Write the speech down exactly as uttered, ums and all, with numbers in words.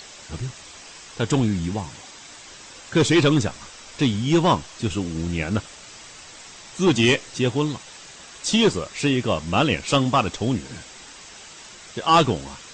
不对，他终于遗忘了。可谁成想啊，这一忘就是五年呢。自己结婚了，妻子是一个满脸伤疤的丑女人。这阿拱啊